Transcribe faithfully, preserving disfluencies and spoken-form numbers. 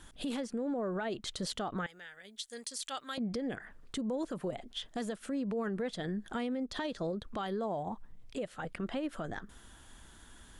He has no more right to stop my marriage than to stop my dinner, to both of which, as a free-born Briton, I am entitled by law, if I can pay for them.